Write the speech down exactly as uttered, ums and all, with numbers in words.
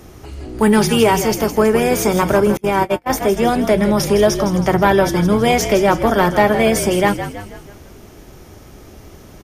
Buenos días. Este jueves en la provincia de Castellón tenemos cielos con intervalos de nubes que ya por la tarde se irán